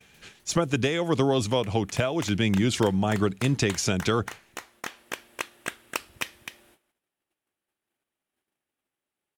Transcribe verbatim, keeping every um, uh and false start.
Spent the day over at the Roosevelt Hotel, which is being used for a migrant intake center.